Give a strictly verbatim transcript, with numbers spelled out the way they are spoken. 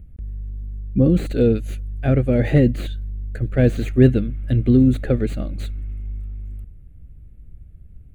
Most of Out of Our Heads comprises rhythm and blues cover songs.